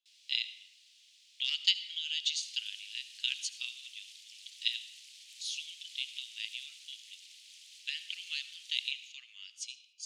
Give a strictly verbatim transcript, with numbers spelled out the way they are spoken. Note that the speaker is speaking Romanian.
Toate înregistrările cărți audio punct e u sunt din domeniul public. Pentru mai multe informații,